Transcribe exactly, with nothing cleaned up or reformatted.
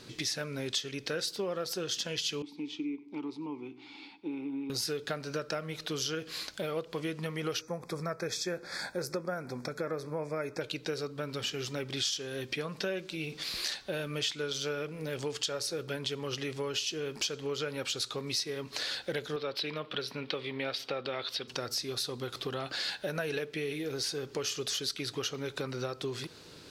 pisemnej, czyli testu, oraz też części ustnej, czyli rozmowy z kandydatami, którzy odpowiednią ilość punktów na teście zdobędą. Taka rozmowa i taki test odbędą się już w najbliższy piątek i myślę, że wówczas będzie możliwość przedłożenia przez komisję rekrutacyjną prezydentowi miasta do akceptacji osoby, która najlepiej spośród wszystkich zgłoszonych kandydatów